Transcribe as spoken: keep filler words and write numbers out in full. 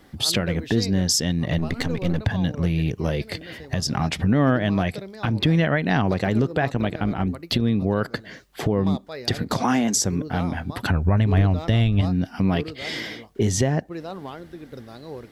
starting a business and, and becoming independently, like as an entrepreneur. And like, I'm doing that right now. Like I look back, I'm like, I'm, I'm doing work for different clients. I'm, I'm, I'm kind of running my own thing. And I'm like, is that,